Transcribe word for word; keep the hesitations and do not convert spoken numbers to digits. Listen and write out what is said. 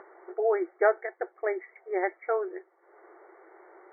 The boys dug at the place he had chosen.